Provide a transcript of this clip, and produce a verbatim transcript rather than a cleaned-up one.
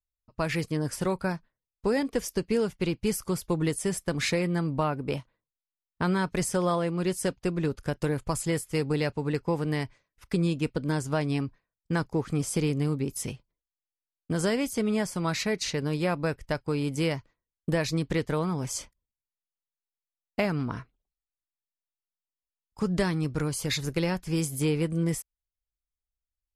пожизненных срока, Пуэнте вступила в переписку с публицистом Шейном Багби. Она присылала ему рецепты блюд, которые впоследствии были опубликованы в книге под названием «На кухне с серийной убийцей». Назовите меня сумасшедшей, но я бы к такой еде даже не притронулась. Эмма. Куда ни бросишь взгляд, везде видны